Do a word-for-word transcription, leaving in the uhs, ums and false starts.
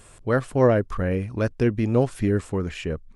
Wherefore I pray, let there be no fear for the ship,